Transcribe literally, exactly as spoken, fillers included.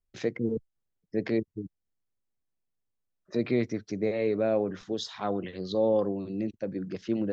فكرة فكرة فكرة ابتدائي بقى، والفسحة والهزار، وإن أنت بيبقى فيه